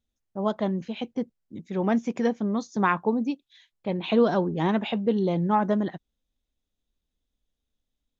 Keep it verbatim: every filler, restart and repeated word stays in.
هو كان في حتة في رومانسي كده في النص مع كوميدي. كان حلو قوي يعني، انا بحب ال- النوع ده من الافلام.